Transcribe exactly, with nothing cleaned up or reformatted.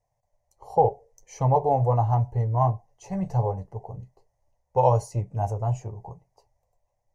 خب شما به عنوان همپیمان چه می توانید بکنید؟ با آسیب نزدن شروع کنید.